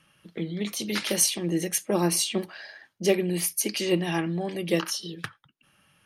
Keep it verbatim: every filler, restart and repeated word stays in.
Une multiplication des explorations diagnostiques généralement négatives.